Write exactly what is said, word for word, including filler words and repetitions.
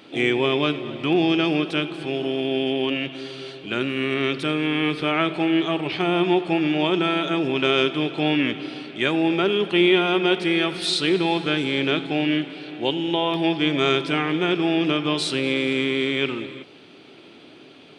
وودوا لو تكفرون لن تنفعكم أرحامكم ولا أولادكم يوم القيامة يفصل بينكم والله بما تعملون بصير.